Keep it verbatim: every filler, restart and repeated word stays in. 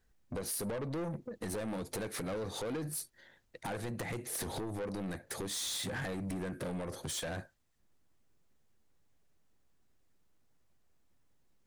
بس برضو زي ما قلت لك في الاول خالص، عارف انت حته الخوف برضو انك تخش حاجه جديده انت اول مره تخشها.